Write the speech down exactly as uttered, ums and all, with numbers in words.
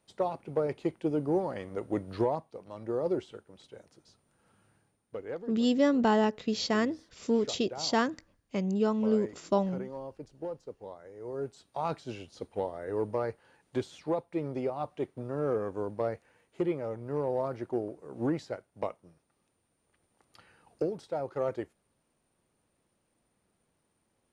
stopped by a kick to the groin that would drop them under other circumstances. But Vivian Balakrishnan, Fu Chit-sang, and Yong-Lu Fong. Cutting off its blood supply or its oxygen supply, or by disrupting the optic nerve, or by hitting a neurological reset button. Old-style karate